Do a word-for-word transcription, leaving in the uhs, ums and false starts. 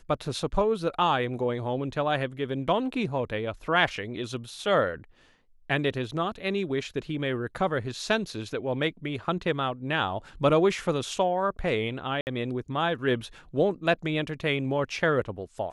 But to suppose that I am going home until I have given Don Quixote a thrashing is absurd, and it is not any wish that he may recover his senses that will make me hunt him out now, but a wish for the sore pain I am in with my ribs won't let me entertain more charitable thoughts.